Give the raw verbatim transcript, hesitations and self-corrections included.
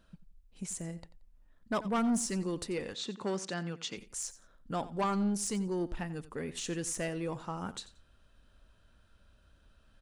he said. Not one single tear should course down your cheeks. Not one single pang of grief should assail your heart.